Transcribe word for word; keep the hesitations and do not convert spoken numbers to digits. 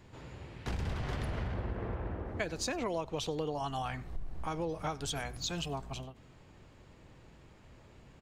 Okay, that sensor lock was a little annoying. I will have to say, the sensor lock was a little...